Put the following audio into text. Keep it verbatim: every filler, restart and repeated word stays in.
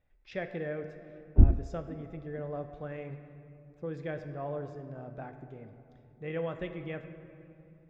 Check it out. Uh, if it's something you think you're going to love playing, throw these guys some dollars and uh, back the game. Nate, I want to thank you again.